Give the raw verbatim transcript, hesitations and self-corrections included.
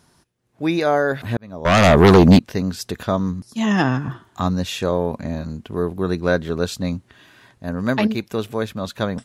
We are having a lot of really neat things to come yeah. on this show, and we're really glad you're listening. And remember, I... keep those voicemails coming.